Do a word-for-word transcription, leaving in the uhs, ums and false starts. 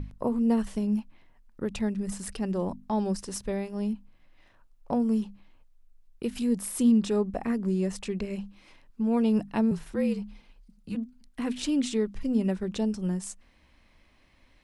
"Oh, nothing," returned Missus Kendall, almost despairingly. "Only, if you had seen Joe Bagley yesterday morning, I'm afraid you'd have changed your opinion of her gentleness.